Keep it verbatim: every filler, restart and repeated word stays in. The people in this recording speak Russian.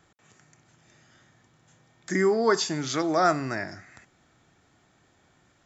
ты очень желанная